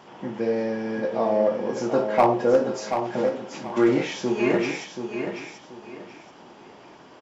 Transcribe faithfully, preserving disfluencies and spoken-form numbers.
There are also the counter, the counter, greyish, so greyish, so greyish.